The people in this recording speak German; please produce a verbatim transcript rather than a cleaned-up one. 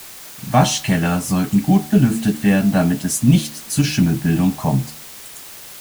Waschkeller sollten gut belüftet werden, damit es nicht zu Schimmelbildung kommt.